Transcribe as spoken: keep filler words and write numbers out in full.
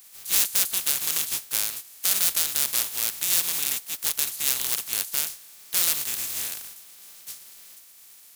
Tiesa sudah menunjukkan tanda-tanda bahwa dia memiliki potensi yang luar biasa dalam dirinya.